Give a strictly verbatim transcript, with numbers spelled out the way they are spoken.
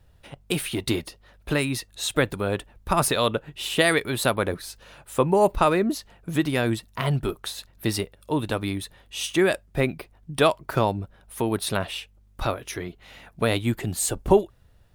If you did, please spread the word, pass it on, share it with someone else. For more poems, videos and books, visit all the W's, stuartpink.com forward slash poetry, where you can support